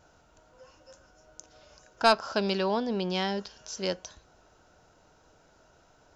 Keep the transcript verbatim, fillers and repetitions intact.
как хамелеоны меняют цвет